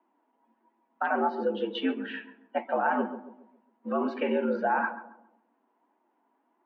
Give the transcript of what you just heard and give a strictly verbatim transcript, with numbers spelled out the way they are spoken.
Para nossos objetivos, é claro, vamos querer usar